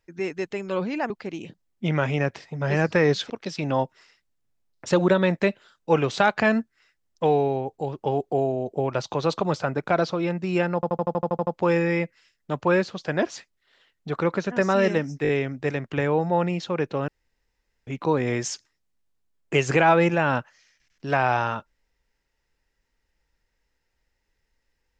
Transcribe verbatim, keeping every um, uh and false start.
de, de tecnología y la peluquería. Imagínate, Es, imagínate eso, porque si no, seguramente o lo sacan o, o, o, o- o las cosas como están de caras hoy en día no puede, no puede sostenerse. Yo creo que ese tema así del, em- es. de- del empleo, Moni, sobre todo en México, es, es grave la, la,